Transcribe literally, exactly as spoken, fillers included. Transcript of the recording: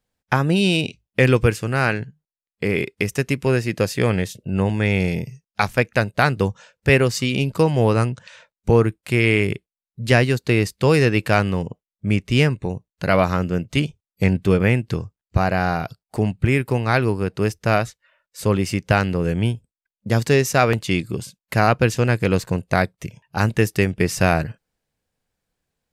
A mí, en lo personal, eh, este tipo de situaciones no me afectan tanto, pero sí incomodan porque ya yo te estoy dedicando mi tiempo trabajando en ti, en tu evento, para cumplir con algo que tú estás solicitando de mí. Ya ustedes saben, chicos, cada persona que los contacte antes de empezar